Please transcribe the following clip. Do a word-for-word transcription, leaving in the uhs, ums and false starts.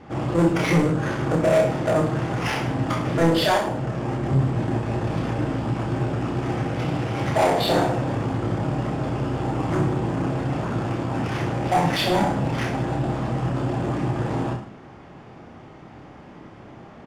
Okay, so front shot, back shot, back shot.